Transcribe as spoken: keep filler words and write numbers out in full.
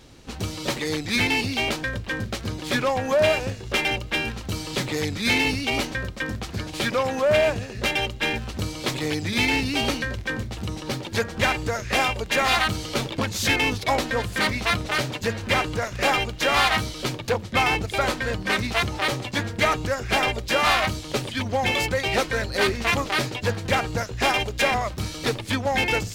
You can't eat, you don't worry. You can't eat, you don't worry. You can't eat, you got to have a job to put shoes on your feet. You got to have a job to buy the family meat. You got to have a job if you want to stay healthy and able. You got to have a job if you want to